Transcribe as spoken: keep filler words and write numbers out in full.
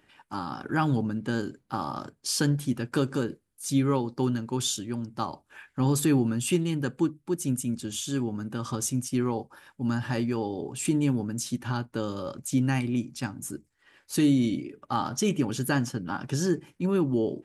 啊、呃，让我们的啊、呃、身体的各个肌肉都能够使用到。然后，所以我们训练的不不仅仅只是我们的核心肌肉，我们还有训练我们其他的肌耐力这样子。所以啊、呃，这一点我是赞成啦。可是因为我